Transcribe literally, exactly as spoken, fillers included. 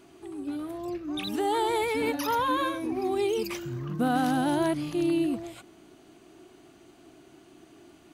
They are weak, but he